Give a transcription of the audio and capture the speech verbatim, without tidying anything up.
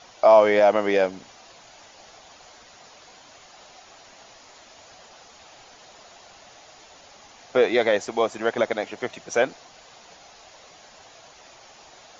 Oh yeah, I remember. Yeah. But yeah, okay. So, well, so do you reckon like an extra fifty percent?